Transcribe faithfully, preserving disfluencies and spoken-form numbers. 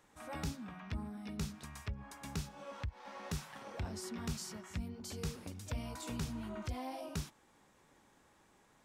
from my mind. I lost myself into a daydreaming day.